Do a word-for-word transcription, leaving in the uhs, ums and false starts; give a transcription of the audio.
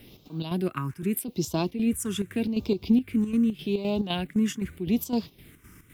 Mlado avtorico, pisateljico, že kar nekaj knjig njenih je na knjižnih policah.